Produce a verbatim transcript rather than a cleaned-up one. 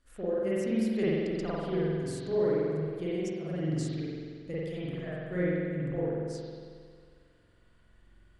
For it seems fitting to tell here the story of the beginnings of an industry that came to have great importance.